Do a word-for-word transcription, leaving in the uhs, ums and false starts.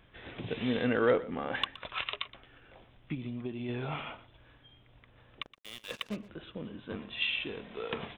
Didn't mean to interrupt my feeding video. I think this one is in the shed though.